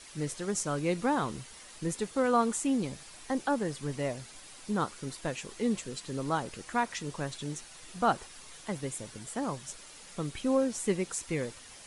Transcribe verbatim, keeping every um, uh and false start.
Mister Rasselyer Brown, Mister Furlong Senior, and others were there, not from special interest in the light or traction questions, but, as they said themselves, from pure civic spirit.